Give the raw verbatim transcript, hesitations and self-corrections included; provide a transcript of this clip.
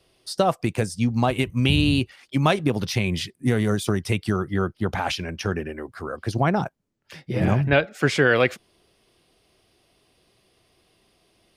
stuff, because you might it may you might be able to change, you know, your sort of take your your your passion and turn it into a career, because why not? Yeah, you know? No, for sure. Like